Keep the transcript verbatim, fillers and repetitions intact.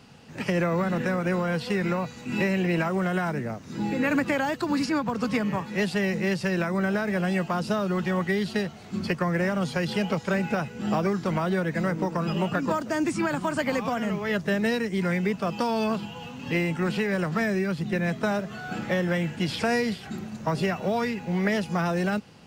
Pero bueno, tengo, debo decirlo, es el Laguna Larga. Bien, Hermes, te agradezco muchísimo por tu tiempo. Ese, ese Laguna Larga, el año pasado, lo último que hice, se congregaron seiscientos treinta adultos mayores, que no es poco. poca Importantísima cosa. La fuerza que le ponen. Ahora lo voy a tener y los invito a todos, inclusive a los medios, si quieren estar, el veintiséis, o sea, hoy, un mes más adelante.